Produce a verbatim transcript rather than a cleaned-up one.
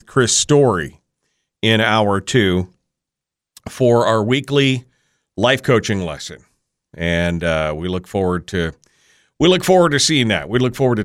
Chris Story in hour two for our weekly life coaching lesson. And uh, we look forward to we look forward to seeing that. We look forward to